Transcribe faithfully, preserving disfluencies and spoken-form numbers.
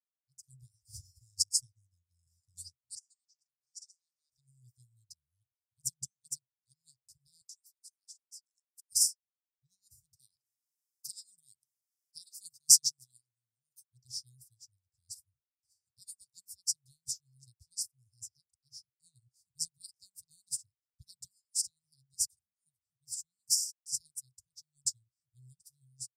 Sites like Twitch and YouTube and multiple